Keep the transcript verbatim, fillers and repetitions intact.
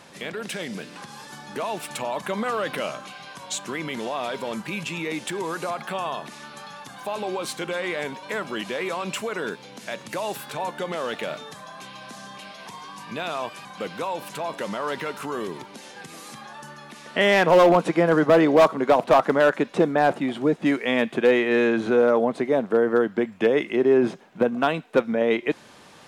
entertainment. Golf Talk America. Streaming live on P G A Tour dot com. Follow us today and every day on Twitter at Golf Talk America. Now, the Golf Talk America crew. And hello once again, everybody. Welcome to Golf Talk America. Tim Matthews with you. And today is, uh, once again, very, very big day. It is the ninth of May. It's